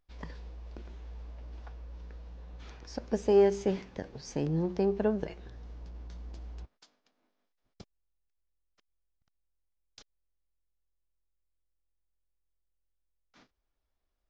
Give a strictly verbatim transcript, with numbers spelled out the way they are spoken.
Só você ir acertando, isso aí não tem problema.